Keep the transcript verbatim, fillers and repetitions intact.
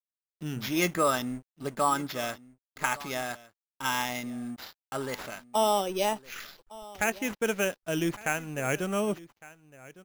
mm. Gia Gunn, Laganja, Katya, and Alyssa. Oh, yeah. Oh, Katya's a bit of a, a loose cannon there. I don't know if